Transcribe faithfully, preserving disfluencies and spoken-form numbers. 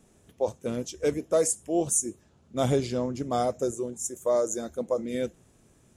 importante, evitar expor-se na região de matas, onde se fazem acampamento,